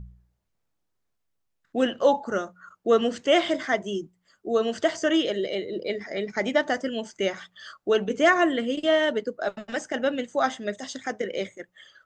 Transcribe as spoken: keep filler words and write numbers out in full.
والأكرة ومفتاح الحديد ومفتاح سوري الحديدة بتاعت المفتاح، والبتاعة اللي هي بتبقى ماسكة الباب من فوق عشان ما يفتحش لحد الآخر،